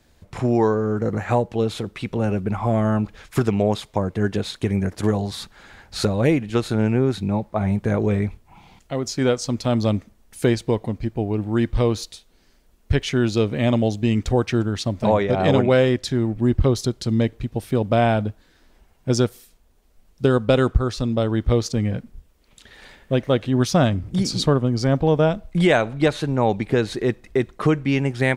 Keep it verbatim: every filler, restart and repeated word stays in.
poor, that are helpless, or people that have been harmed. For the most part, they're just getting their thrills. So, hey, did you listen to the news? Nope, I ain't that way. I would see that sometimes on Facebook when people would repost pictures of animals being tortured or something. Oh, yeah. But in a way to repost it to make people feel bad, as if they're a better person by reposting it. Like like you were saying, it's a sort of an example of that? Yeah, yes and no, because it, it could be an example.